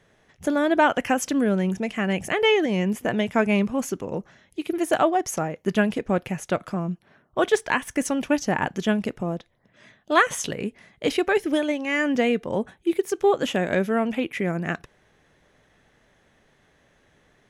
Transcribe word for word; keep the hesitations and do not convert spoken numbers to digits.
To learn about the custom rulings, mechanics, and aliens that make our game possible, you can visit our website, the junket podcast dot com, or just ask us on Twitter at the junket pod. Lastly, if you're both willing and able, you could support the show over on Patreon app.